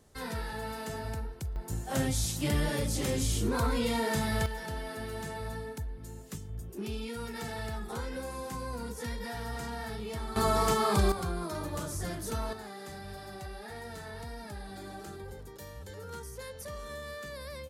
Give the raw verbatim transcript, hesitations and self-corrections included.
اشک چشمای میون قنوت دریا واسه تو واسه تو